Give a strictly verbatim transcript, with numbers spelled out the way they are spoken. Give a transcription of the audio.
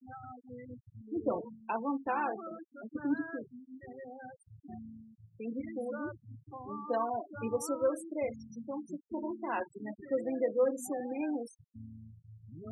Então, a vantagem é que tem de tudo. Tem de tudo. Então, e você vê os preços. Então, você fica à vontade, né? Porque os vendedores são menos